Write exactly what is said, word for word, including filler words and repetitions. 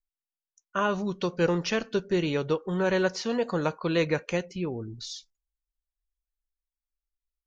Ha avuto per un certo periodo una relazione con la collega Katie Holmes.